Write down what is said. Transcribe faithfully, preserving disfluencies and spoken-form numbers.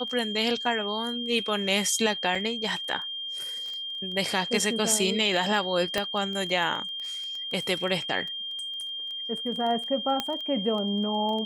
prendes el carbón y pones la carne y ya está. Dejas que Es se que sabes, cocine y das la vuelta cuando ya esté por estar. es que sabes qué pasa, que yo no